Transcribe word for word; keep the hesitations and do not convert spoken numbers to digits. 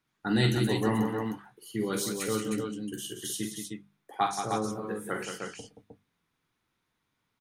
a native of Rome, he was chosen to succeed Pascal the First.